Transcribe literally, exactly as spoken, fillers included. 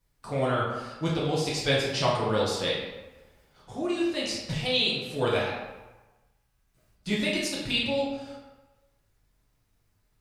corner with the most expensive chunk of real estate. Who do you think's paying for that? Do you think it's the people